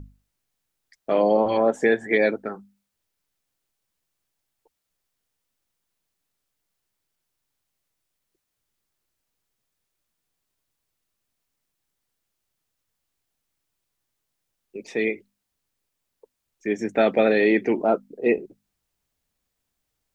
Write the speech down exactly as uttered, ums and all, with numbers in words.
Oh, sí es cierto. Sí, sí, sí estaba padre. Y tú, ah, eh,